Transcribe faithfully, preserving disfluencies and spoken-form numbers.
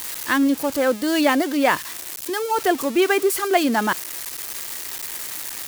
आंनि खथायाव दैयानो गैया! नों ह'टेलखौ बेबायदि सामलायो नामा?